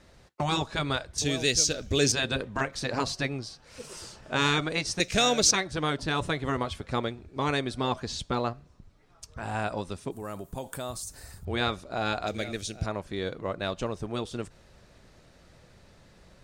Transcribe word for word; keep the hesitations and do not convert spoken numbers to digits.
Welcome to Welcome. this Blizzard at Brexit Hustings. Um, it's the Karma Sanctum Hotel. Thank you very much for coming. My name is Marcus Speller. Uh, of the Football Ramble podcast. We have uh, a magnificent panel for you right now. Jonathan Wilson of